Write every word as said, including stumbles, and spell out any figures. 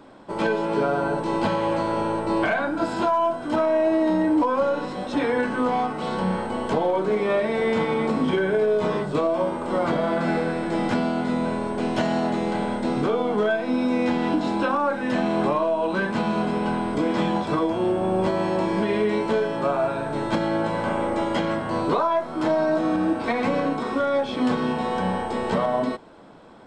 And the soft rain was teardrops for the angels all cried. The rain started falling when you told me goodbye. Lightning came crashing from